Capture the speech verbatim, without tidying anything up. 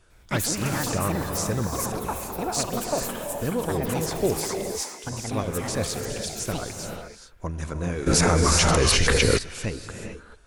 I've seen it done at the cinema. There were always horses and some other accessories besides. One never knows how much of those pictures are fake.